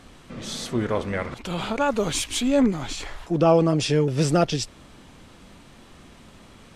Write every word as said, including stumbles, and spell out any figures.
swój rozmiar. To radość, przyjemność. Udało nam się wyznaczyć